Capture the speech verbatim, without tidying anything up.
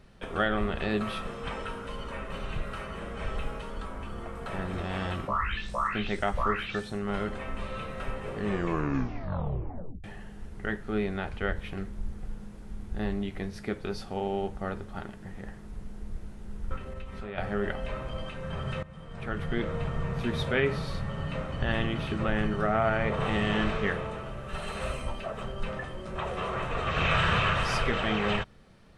Right on the edge. And then you can take off first person mode. Directly in that direction. And you can skip this whole part of the planet right here. So yeah, here we go. Charge boot through space, and you should land right in here. Skipping